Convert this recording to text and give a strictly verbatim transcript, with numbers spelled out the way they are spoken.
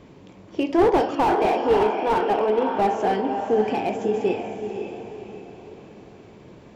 He told the court that he is not the only person who can assist it.